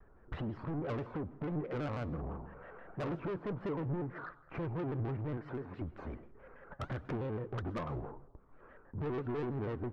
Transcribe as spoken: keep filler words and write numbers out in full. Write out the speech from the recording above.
Přísný Elichův plyn Elánu. Naličil jsem si od nich, čeho je možné se zříci. A také odvahu. Bylo dlouhé